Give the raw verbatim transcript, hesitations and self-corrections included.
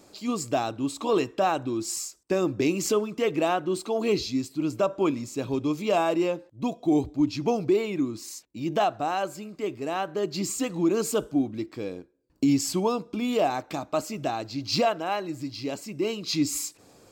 que os dados coletados também são integrados com registros da Polícia Rodoviária, do Corpo de Bombeiros e da Base Integrada de Segurança Pública. Isso amplia a capacidade de análise de acidentes